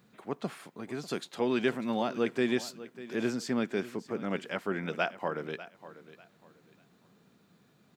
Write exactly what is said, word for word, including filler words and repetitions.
What the f- like? This looks totally different than the la- like they just. It doesn't seem like they put that much effort into that part of it.